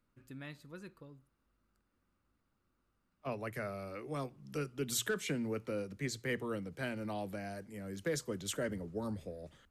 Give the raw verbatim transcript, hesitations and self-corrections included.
dimension. What's it called? Oh, like a well, the the description with the the piece of paper and the pen and all that. You know, he's basically describing a wormhole.